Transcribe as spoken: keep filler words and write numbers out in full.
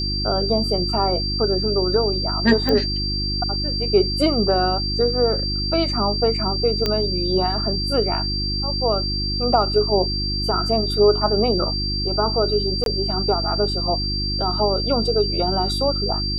呃腌咸菜或者是卤肉一样，就是把自己给浸的，就是非常非常对这门语言很自然，包括听到之后想象出它的内容，也包括就是自己想表达的时候，然后用这个语言来说出来。